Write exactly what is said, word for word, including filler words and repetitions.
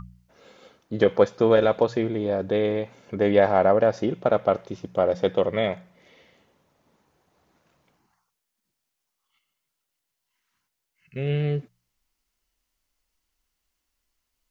Yo pues tuve la posibilidad de, de viajar a Brasil para participar a ese torneo. Mm,